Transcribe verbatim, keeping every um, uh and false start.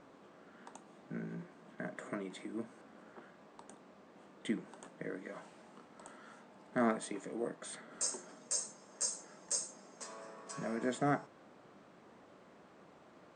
Mm, not twenty-two. two. There we go. Now let's see if it works. No, it does not.